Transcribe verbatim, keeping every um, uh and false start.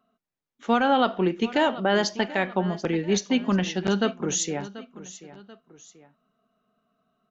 Fora de la política, va destacar com a periodista i coneixedor de Prússia.